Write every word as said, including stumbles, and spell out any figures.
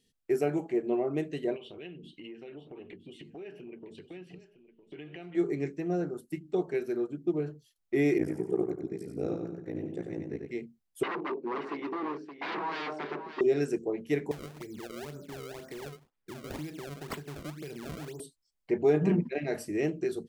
es algo que normalmente ya lo sabemos y es algo por lo que tú sí puedes tener consecuencias. Pero en cambio, en el tema de los TikTokers, de los YouTubers, eh, es que lo que tú dices, ¿no? Que hay mucha gente que solo por tener seguidores, saca tutoriales de cualquier cosa que en realidad no tiene nada que ver. Inclusive te dan consejos súper malos que pueden terminar en accidentes o